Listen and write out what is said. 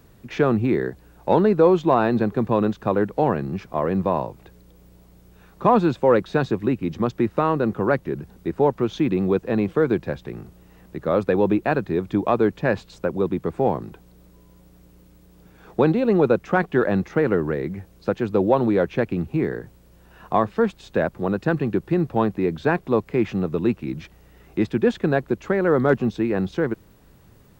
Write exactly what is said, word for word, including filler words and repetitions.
Shown here, only those lines and components colored orange are involved. Causes for excessive leakage must be found and corrected before proceeding with any further testing, because they will be additive to other tests that will be performed. When dealing with a tractor and trailer rig, such as the one we are checking here, our first step when attempting to pinpoint the exact location of the leakage is to disconnect the trailer emergency and service.